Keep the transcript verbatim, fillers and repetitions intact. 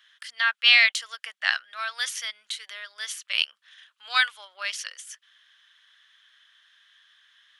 could not bear to look at them, nor listen to their lisping, mournful voices.